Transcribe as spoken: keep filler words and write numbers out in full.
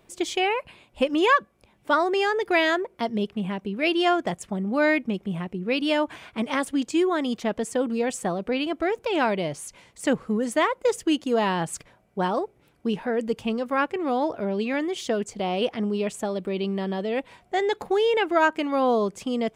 to share, hit me up. Follow me on the gram at Make Me Happy Radio. That's one word, Make Me Happy Radio. And as we do on each episode, we are celebrating a birthday artist. So who is that this week, you ask? Well, we heard the king of rock and roll earlier in the show today, and we are celebrating none other than the queen of rock and roll, Tina